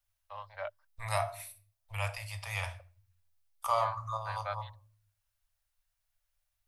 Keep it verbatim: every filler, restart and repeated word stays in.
Oh enggak. Enggak, berarti gitu ya. Iya, Kalau lain kali.